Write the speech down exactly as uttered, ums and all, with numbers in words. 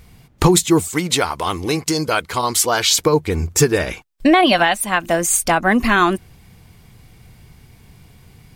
Post your free job on linkedin dot com slash spoken today. Many of us have those stubborn pounds